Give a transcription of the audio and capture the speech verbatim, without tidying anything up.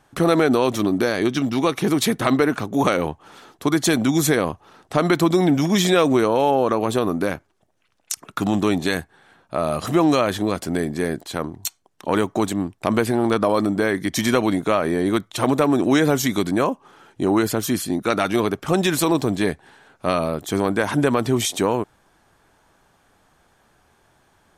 편함에 넣어두는데 요즘 누가 계속 제 담배를 갖고 가요. 도대체 누구세요? 담배 도둑님 누구시냐고요? 라고 하셨는데 그분도 이제 아, 흡연가신 것 같은데 이제 참 어렵고 지금 담배 생각나 나왔는데 이렇게 뒤지다 보니까 예, 이거 잘못하면 오해 살 수 있거든요. 예, 오해 살 수 있으니까 나중에 그때 편지를 써놓던지 아, 죄송한데 한 대만 태우시죠.